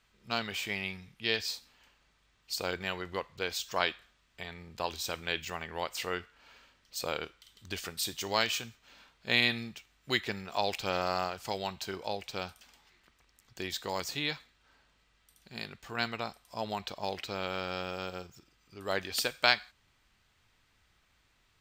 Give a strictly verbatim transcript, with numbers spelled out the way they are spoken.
no machining, yes. So now we've got they're straight and they'll just have an edge running right through. So different situation. And we can alter, if I want to alter these guys here, and a parameter, I want to alter the radius setback.